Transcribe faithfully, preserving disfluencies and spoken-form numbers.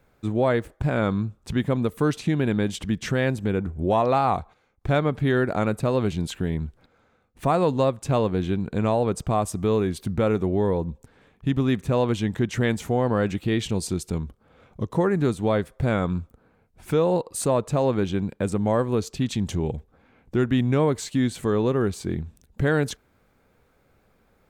wife, Pem, to become the first human image to be transmitted. Voila! Pem appeared on a television screen. Philo loved television and all of its possibilities to better the world. He believed television could transform our educational system. According to his wife, Pem, Phil saw television as a marvelous teaching tool. There would be no excuse for illiteracy. Parents